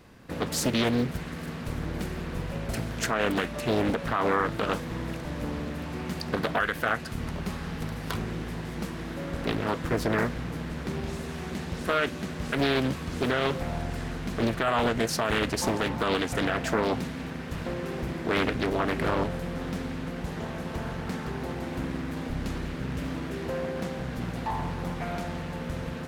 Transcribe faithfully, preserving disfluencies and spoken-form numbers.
obsidian to try and like tame the power of the of the artifact. Being held prisoner. But I mean, you know, when you've got all of this on it, it just seems like bone is the natural way that you want to go.